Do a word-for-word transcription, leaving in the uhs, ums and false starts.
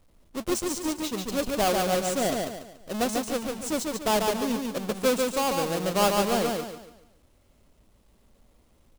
With this distinction take thou what I said, unless it can consist with thy belief of the first Father and of our delight.